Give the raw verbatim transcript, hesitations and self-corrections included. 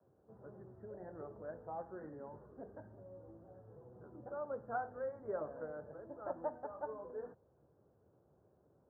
Let's just tune in real quick. Talk radio. Doesn't sound like talk radio, Chris. It sounds like something a little different.